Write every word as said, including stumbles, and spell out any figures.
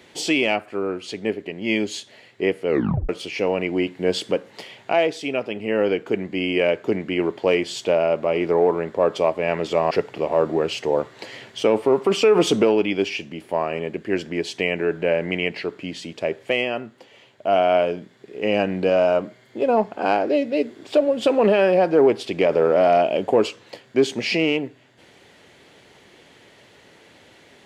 See after significant use if it starts to show any weakness, but I see nothing here that couldn't be uh, couldn't be replaced uh, by either ordering parts off Amazon or trip to the hardware store. So for, for serviceability, this should be fine. It appears to be a standard uh, miniature P C type fan, uh, and uh, you know uh, they they someone someone had, had their wits together. Uh, of course, this machine